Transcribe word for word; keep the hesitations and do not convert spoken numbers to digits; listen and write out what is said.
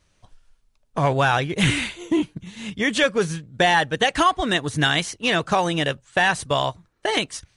Oh, wow. Your joke was bad, but that compliment was nice. You know, calling it a fastball. Thanks.